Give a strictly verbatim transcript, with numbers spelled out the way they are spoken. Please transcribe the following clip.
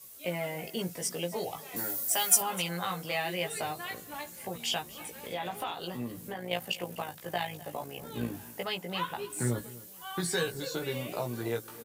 eh, inte skulle gå. Mm. Sen så har min andliga resa fortsatt i alla fall. Mm. Men jag förstod bara att det där inte var min. Mm. Det var inte min plats. Mm. Hur ser, hur ser din andlighet